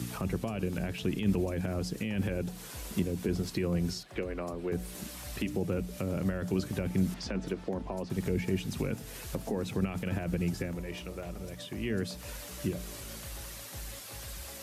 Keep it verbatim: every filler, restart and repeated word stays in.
Hunter Biden actually in the White House and had, you know, business dealings going on with people that uh, America was conducting sensitive foreign policy negotiations with. Of course, we're not going to have any examination of that in the next few years. Yeah.